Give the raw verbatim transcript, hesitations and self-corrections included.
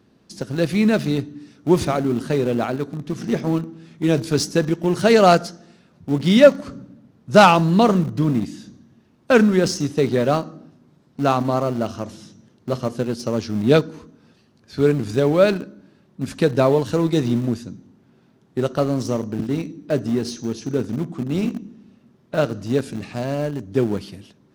استخلف فيه وافعلوا الخير لعلكم تفلحون إن فاستبقوا الخيرات وقياك ذا عمر الدونيث أرنو يسي ثقرا لعمارا لا خرث لا خرث رجل ياك ثورا في ذوال نفكا الدعوة الخير وقاذ يموثن إلا قد نزر باللي أدي يسوى سولا ذنوكني أغديا في الحال الدواكال